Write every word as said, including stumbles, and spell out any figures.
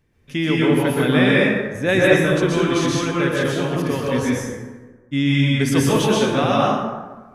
כי הוא באופן מלא, זה ההזדמנות שלו לשקול את האפשרות לפתור פיזית. כי בסופו של דבר,